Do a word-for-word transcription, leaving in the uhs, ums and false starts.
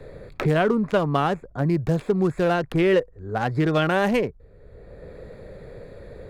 खेळाडूंचा माज आणि धसमुसळा खेळ लाजिरवाणा आहे.